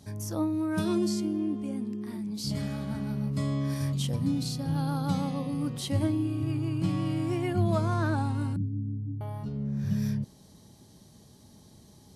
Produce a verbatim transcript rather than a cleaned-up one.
总让心变暗下，春宵全遗忘。